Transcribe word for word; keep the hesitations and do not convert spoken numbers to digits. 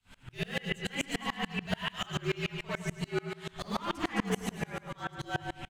Good. It's nice to have you back on the Reading Course. A long time listener of Angela,